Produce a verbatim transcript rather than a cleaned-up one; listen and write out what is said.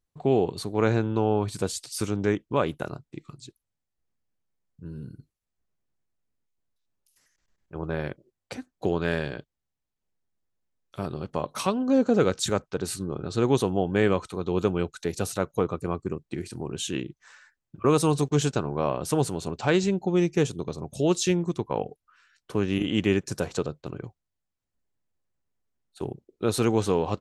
構そこら辺の人たちとつるんではいたなっていう感じ。うん。でもね、結構ね、あの、やっぱ考え方が違ったりするのよね。それこそもう迷惑とかどうでもよくてひたすら声かけまくるっていう人もいるし、俺がその属してたのが、そもそもその対人コミュニケーションとかそのコーチングとかを取り入れてた人だったのよ。そう。それこそ、